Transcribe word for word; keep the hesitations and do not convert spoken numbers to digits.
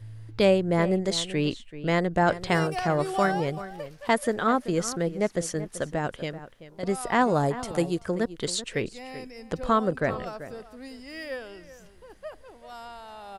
Day man in the street, man about town Californian, has an obvious magnificence about him that is allied to the eucalyptus tree, the pomegranate.